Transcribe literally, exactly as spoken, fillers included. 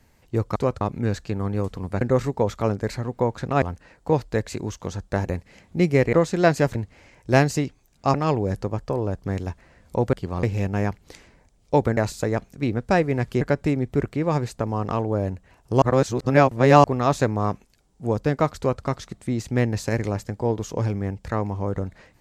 joka tuota myöskin on joutunut Vendos rukouskalenterissa rukouksen aivan kohteeksi uskonsa tähden. Nigeria, Rosin Länsi-Afrikan länsi-Afrikan alueet ovat olleet meillä Open-aiheena ja Open-assa ja viime päivinäkin tiimi pyrkii vahvistamaan alueen laaroisuutta ja valiokunnan asemaa vuoteen kaksituhattakaksikymmentäviisi mennessä erilaisten koulutusohjelmien, traumahoidon